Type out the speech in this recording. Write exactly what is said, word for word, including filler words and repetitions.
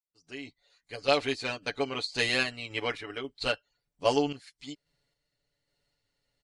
звезды, казавшейся на таком расстоянии не больше блюдца, валун в пи...